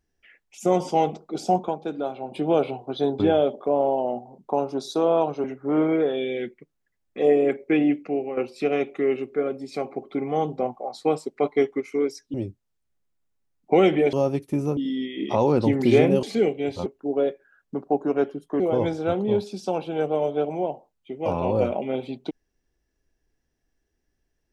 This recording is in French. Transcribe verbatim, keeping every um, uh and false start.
Sans, sans, sans compter de l'argent, tu vois, genre, j'aime Oui. bien quand, quand je sors, je veux et, et payer pour, euh, je dirais que je paie l'addition pour tout le monde, donc en soi, c'est pas quelque chose qui, Oui. oui, bien sûr, Avec tes amis. Ah qui, ouais, qui donc me t'es gêne. Bien généreux. sûr, bien sûr, je pourrais me procurer tout ce que je veux. D'accord, Mes amis d'accord. aussi sont généreux envers moi, tu vois, Ah genre, ouais. euh, on m'invite